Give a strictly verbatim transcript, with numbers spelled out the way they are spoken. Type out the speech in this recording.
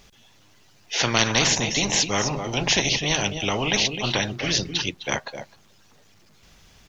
Für meinen nächsten Dienstwagen wünsche ich mir ein Blaulicht und ein Düsentriebwerk.